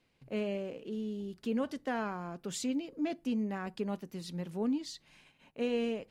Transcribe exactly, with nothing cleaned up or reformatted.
ε, η κοινότητα Τοσίνη με την α, κοινότητα της Μερβούνης. Ε,